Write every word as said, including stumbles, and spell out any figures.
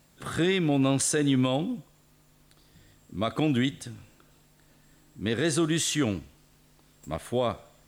Après mon enseignement, ma conduite, mes résolutions, ma foi